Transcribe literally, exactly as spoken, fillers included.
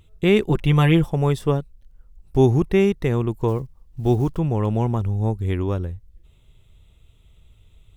এই অতিমাৰীৰ সময়ছোৱাত বহুতেই তেওঁলোকৰ বহুতো মৰমৰ মানুহক হেৰুৱালে।